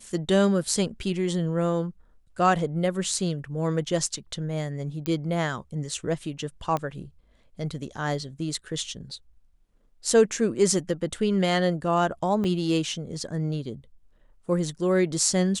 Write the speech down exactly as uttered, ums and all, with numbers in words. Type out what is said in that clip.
The dome of Saint Peter's in Rome, God had never seemed more majestic to man than he did now in this refuge of poverty and to the eyes of these Christians. So true is it that between man and God all mediation is unneeded, for his glory descends